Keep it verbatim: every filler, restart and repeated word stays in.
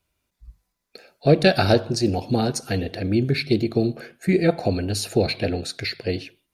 Heute erhalten Sie nochmals eine Terminbestätigung für Ihr kommendes Vorstellungsgespräch.